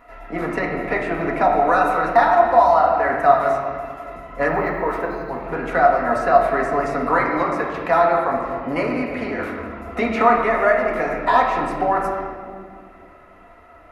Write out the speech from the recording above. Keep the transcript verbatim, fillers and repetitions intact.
Even taking pictures with a couple wrestlers, having a ball out there, Thomas. And we, of course, did a bit of traveling ourselves recently. Some great looks at Chicago from Navy Pier. Detroit, get ready because action sports